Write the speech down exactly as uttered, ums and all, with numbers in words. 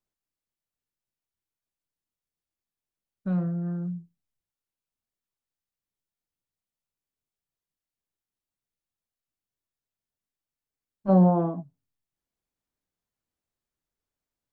Hum, 어,